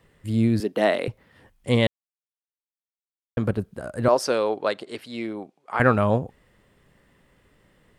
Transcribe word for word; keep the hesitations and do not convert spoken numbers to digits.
views a day. And, but it, it also, like, if you, I don't know,